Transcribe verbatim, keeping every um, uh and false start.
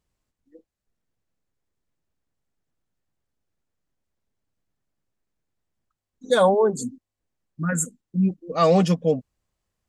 E aonde? Mas o- aonde eu comprei?